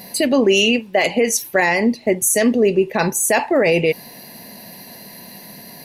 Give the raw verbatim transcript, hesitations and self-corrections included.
to believe that his friend had simply become separated.